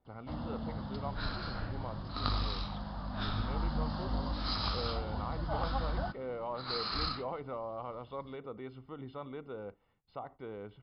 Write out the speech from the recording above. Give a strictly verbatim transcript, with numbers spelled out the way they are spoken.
Jeg har lige siddet og tænkt og siddet op til mig. Det er ikke noget fodbold. Øh, nej, det kan han så ikke. Og en blink i øjet og, og sådan lidt. Og det er selvfølgelig sådan lidt øh, sagt øh,